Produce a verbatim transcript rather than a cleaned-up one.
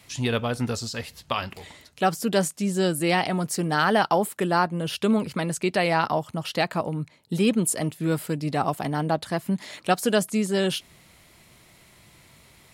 hier dabei sind, das ist echt beeindruckend. Glaubst du, dass diese sehr emotionale, aufgeladene Stimmung, ich meine, es geht da ja auch noch stärker um Lebensentwürfe, die da aufeinandertreffen. Glaubst du, dass diese